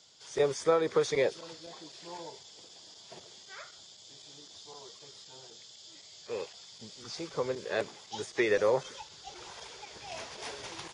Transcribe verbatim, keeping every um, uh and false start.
See, I'm slowly pushing it. It's not exactly small. If you look small, it takes time. Did she comment at the speed at all?